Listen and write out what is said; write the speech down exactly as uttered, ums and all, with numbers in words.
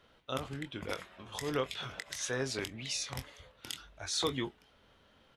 un rue de la Vreloppe, seize, huit cents à Soyaux